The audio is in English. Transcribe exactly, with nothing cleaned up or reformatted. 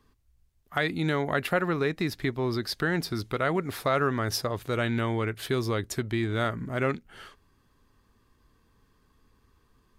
I, you know, I try to relate these people's experiences, but I wouldn't flatter myself that I know what it feels like to be them. I don't...